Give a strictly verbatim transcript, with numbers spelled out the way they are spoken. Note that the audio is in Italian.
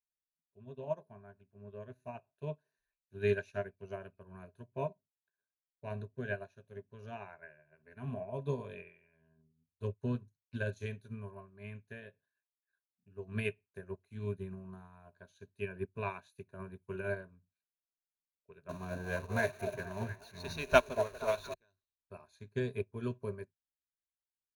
pomodoro, quando anche il pomodoro è fatto, lo devi lasciare riposare per un altro po'. Quando poi l'hai lasciato riposare bene a modo, e dopo la gente normalmente lo mette, lo chiude in una cassettina di plastica, no? Di quelle, quelle da mare ermetiche, no? Sì, sì, Tupperware classiche. classiche, e poi lo puoi mettere